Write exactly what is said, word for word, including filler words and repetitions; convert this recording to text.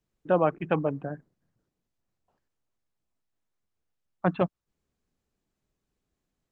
तो बाकी सब बनता है। अच्छा।